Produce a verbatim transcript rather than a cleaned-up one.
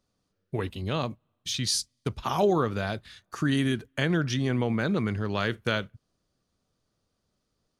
waking up, she's the power of that created energy and momentum in her life that